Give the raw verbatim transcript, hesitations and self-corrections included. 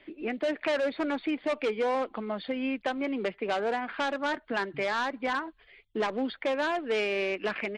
Y entonces, claro, eso nos hizo que yo, como soy también investigadora en Harvard, plantear ya la búsqueda de la genética